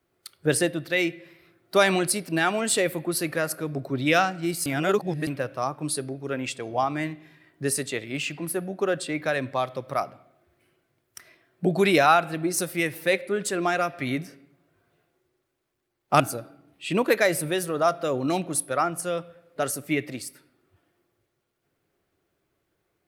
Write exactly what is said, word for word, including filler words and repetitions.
Versetul trei. Tu ai mulțit neamul și ai făcut să-i crească bucuria, ei se înără cu mintea ta, cum se bucură niște oameni de seceriș și cum se bucură cei care împart o pradă. Bucuria ar trebui să fie efectul cel mai rapid. Ansă. Și nu cred că ai să vezi vreodată un om cu speranță, dar să fie trist.